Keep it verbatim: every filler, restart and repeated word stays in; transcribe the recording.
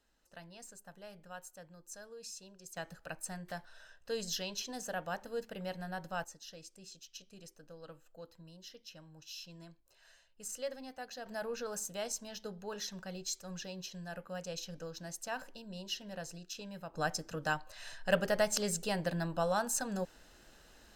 в стране составляет двадцать одна целая семь десятых процента, то есть женщины зарабатывают примерно на двадцать шесть тысяч четыреста долларов в год меньше, чем мужчины. Исследование также обнаружило связь между большим количеством женщин на руководящих должностях и меньшими различиями в оплате труда. Работодатели с гендерным балансом, но